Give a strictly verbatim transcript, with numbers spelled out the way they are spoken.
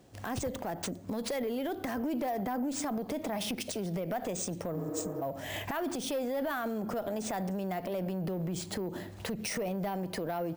ასე ვთქვათ, მოწერილი, რომ დაგვისაბუთეთ რაში გჭირდებათ ეს ინფორმაცია. რა ვიცი, შეიძლება ამ ქვეყნის ადმინაკლები ნდობის თუ თუ ჩვენ დამი თუ რა ვიცი